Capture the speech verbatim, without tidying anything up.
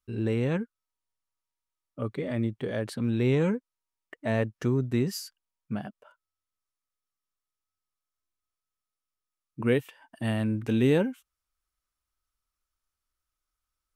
layer. Okay, I need to add some layer, add to this map. Great. And the layer,